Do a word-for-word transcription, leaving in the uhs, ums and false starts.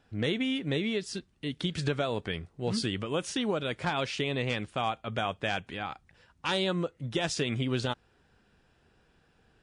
Maybe maybe it's it keeps developing. We'll mm-hmm. see. But let's see what uh, Kyle Shanahan thought about that. Yeah, I am guessing he was not.